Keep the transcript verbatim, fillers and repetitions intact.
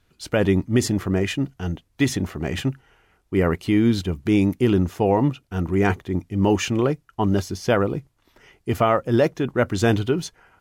spreading misinformation and disinformation. We are accused of being ill-informed and reacting emotionally, unnecessarily. If our elected representatives